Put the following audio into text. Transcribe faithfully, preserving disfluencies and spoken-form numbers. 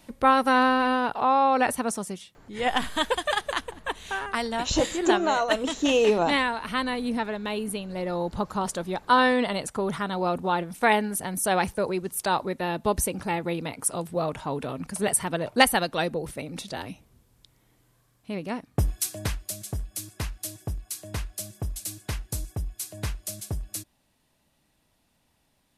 Brother, oh, let's have a sausage. Yeah. I love it. Now, Hannah, you have an amazing little podcast of your own, and it's called Hannah Worldwide and Friends. And so I thought we would start with a Bob Sinclair remix of World Hold On, because let's have a let's have a global theme today. Here we go.